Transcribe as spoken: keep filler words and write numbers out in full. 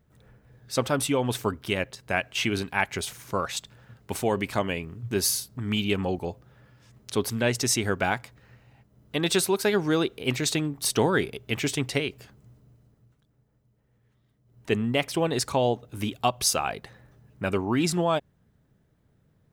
Sometimes you almost forget that she was an actress first before becoming this media mogul. So it's nice to see her back. And it just looks like a really interesting story, interesting take. The next one is called The Upside. Now, the reason why